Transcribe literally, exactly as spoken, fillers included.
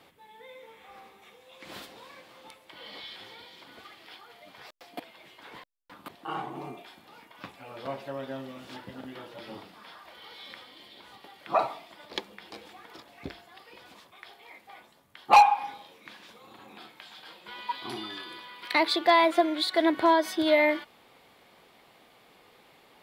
রসটা বাজে Actually, guys, I'm just gonna pause here.